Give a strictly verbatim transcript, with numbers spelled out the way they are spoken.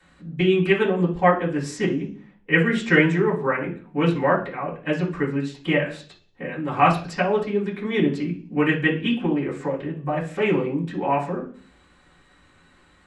Being given on the part of the city, every stranger of rank was marked out as a privileged guest, and the hospitality of the community would have been equally affronted by failing to offer